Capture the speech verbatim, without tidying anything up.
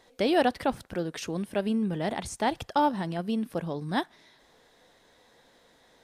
Det gjør at kraftproduksjon fra vindmøller er sterkt avhengig av vindforholdene,